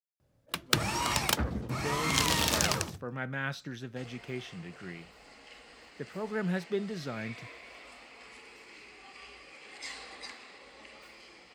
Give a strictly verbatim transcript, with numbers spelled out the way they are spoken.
For my Master's of Education degree. The program has been designed to